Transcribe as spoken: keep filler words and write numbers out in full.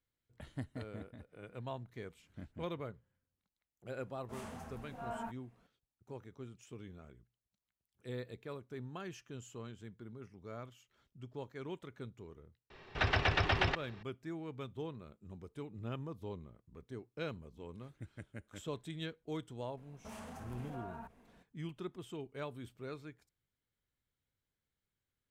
a, a, a mal me queres. Ora bem, a Bárbara também conseguiu qualquer coisa de extraordinário. É aquela que tem mais canções em primeiros lugares de qualquer outra cantora. E também bateu a Madonna, não bateu na Madonna, bateu a Madonna, que só tinha oito álbuns no número um. E ultrapassou Elvis Presley, que